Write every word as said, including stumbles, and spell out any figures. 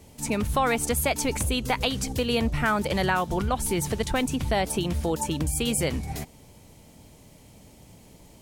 Nottingham Forest are set to exceed the eight billion pounds in allowable losses for the twenty thirteen fourteen season.